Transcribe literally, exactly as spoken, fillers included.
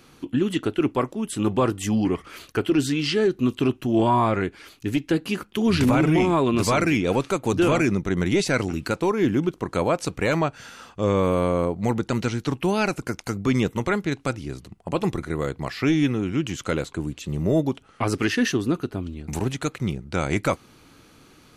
Люди, которые паркуются на бордюрах, которые заезжают на тротуары, ведь таких тоже дворы, немало. На дворы, самом... а вот как вот да. дворы, например, есть орлы, которые любят парковаться прямо, э, может быть, там даже и тротуара-то как, как бы нет, но прямо перед подъездом. А потом прикрывают машину, люди с коляской выйти не могут. А запрещающего знака там нет? Вроде как нет, да. И как?